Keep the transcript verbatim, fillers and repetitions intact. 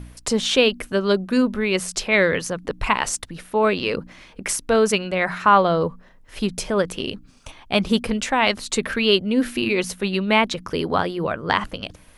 to shake the lugubrious terrors of the past before you, exposing their hollow futility. And he contrives to create new fears for you magically while you are laughing at